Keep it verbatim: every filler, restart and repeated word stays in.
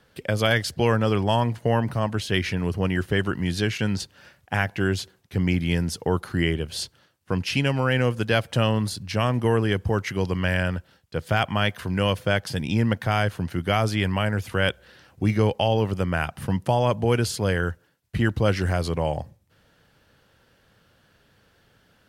as I explore another long-form conversation with one of your favorite musicians, actors, comedians, or creatives. From Chino Moreno of the Deftones, John Gourley of Portugal the Man, to Fat Mike from NoFX and Ian MacKaye from Fugazi and Minor Threat, we go all over the map. From Fall Out Boy to Slayer, Peer Pleasure has it all.